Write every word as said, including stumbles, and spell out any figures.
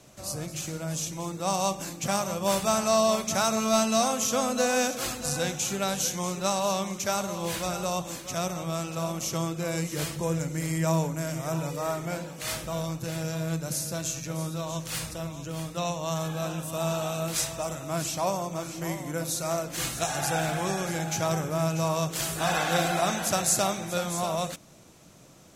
ذکرش مدام کرب و بلا کربلا شده، ذکرش مدام کرب و بلا کربلا شده. یک گل میانه حلقمه داده، دستش جدا تن جدا اول فصل بر مشامم میرسد غزه روی کربلا. هر دلم ترسم به ما